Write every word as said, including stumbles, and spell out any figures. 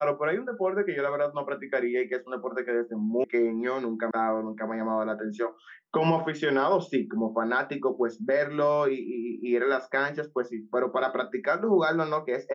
Claro, pero hay un deporte que yo la verdad no practicaría y que es un deporte que desde muy pequeño nunca me ha dado, nunca me ha llamado la atención. Como aficionado, sí, como fanático, pues verlo y, y, y ir a las canchas, pues sí, pero para practicarlo, jugarlo, no, que es